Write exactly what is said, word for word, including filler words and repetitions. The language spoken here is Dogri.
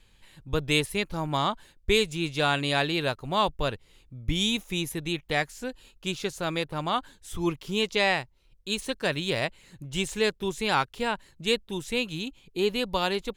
बदेसें थमां भेजी जाने आह्‌ली रकमा उप्पर बीह् फीसदी टैक्स किश समें थमां सुर्खियें च ऐ, इस करियै जिसलै तुसें आखेआ जे तुसें गी एह्दे बारे च